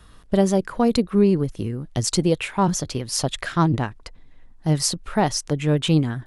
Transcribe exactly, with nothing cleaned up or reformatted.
But as I quite agree with you as to the atrocity of such conduct, I have suppressed the Georgina